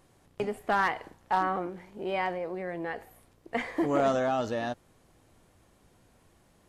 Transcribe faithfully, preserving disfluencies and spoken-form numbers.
I just thought, um, yeah, they, we were nuts. Well, they're always asking.